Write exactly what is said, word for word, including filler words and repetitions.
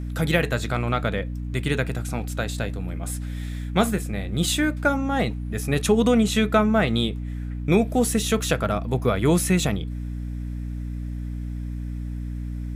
限られた時間の中でできるだけたくさんお伝えしたいと思います。まずですね、にしゅうかんまえですね、ちょうどにしゅうかんまえに濃厚接触者から僕は陽性者に